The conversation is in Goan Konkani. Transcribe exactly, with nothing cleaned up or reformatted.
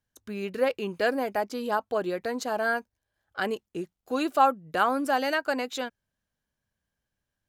स्पीड रे इंटरनॅटाची ह्या पर्यटन शारांत? आनी एक्कूय फावट डावन जालें ना कनॅक्शन.